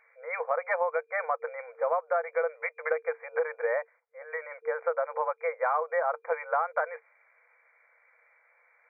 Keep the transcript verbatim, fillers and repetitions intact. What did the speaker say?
ನೀವು ಹೊರಗೆ ಹೋಗಕ್ಕೆ ಮತ್ತು ನಿಮ್ ಜವಾಬ್ದಾರಿಗಳನ್ನ ಬಿಟ್ಟು ಬಿಡಕ್ಕೆ ಸಿದ್ಧರಿದ್ರೆ ಇಲ್ಲಿ ನಿಮ್ ಕೆಲ್ಸದ ಅನುಭವಕ್ಕೆ ಯಾವುದೇ ಅರ್ಥವಿಲ್ಲ ಅಂತ ಅನಿಸ್